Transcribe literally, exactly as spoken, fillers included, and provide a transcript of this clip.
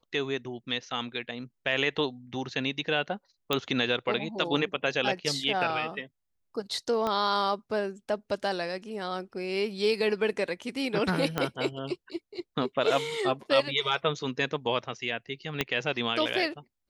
उगते हुए धूप में शाम के टाइम। पहले तो दूर से नहीं दिख रहा था, पर उसकी नजर पड़ गई, ओहो। तब उन्हें पता चला कि हम ये अच्छा, कर रहे थे। कुछ तो हाँ, पर तब पता लगा कि हाँ कोई ये गड़बड़ कर रखी थी इन्होंने। हाँ, पर अब अब अब फिर ये बात हम सुनते हैं तो बहुत हंसी आती है कि हमने कैसा दिमाग तो लगाया फिर था।